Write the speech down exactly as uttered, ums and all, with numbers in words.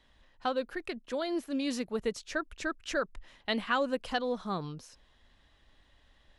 how the cricket joins the music with its chirp, chirp, chirp, and how the kettle hums.